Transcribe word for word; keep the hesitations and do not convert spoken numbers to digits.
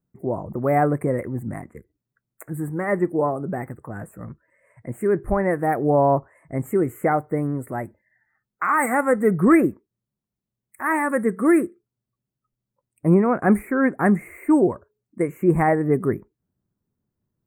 wall. The way I look at it, it was magic. There's this magic wall in the back of the classroom, and she would point at that wall, and she would shout things like, I have a degree. I have a degree. And you know what? I'm sure, I'm sure that she had a degree.